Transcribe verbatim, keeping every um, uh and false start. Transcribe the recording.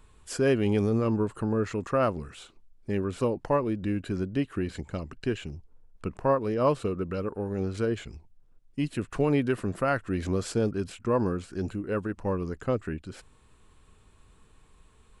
saving in the number of commercial travelers, a result partly due to the decrease in competition, but partly also to better organization. Each of twenty different factories must send its drummers into every part of the country to